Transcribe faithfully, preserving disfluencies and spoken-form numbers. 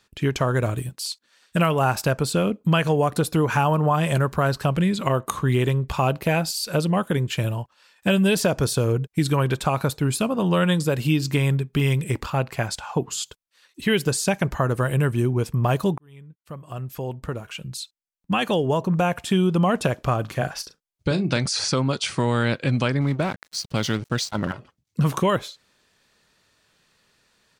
to your target audience. In our last episode, Michael walked us through how and why enterprise companies are creating podcasts as a marketing channel. And in this episode, he's going to talk us through some of the learnings that he's gained being a podcast host. Here's the second part of our interview with Michael Green from Unfold Productions. Michael, welcome back to the Martech podcast. Ben, thanks so much for inviting me back. It's a pleasure the first time around. Of course.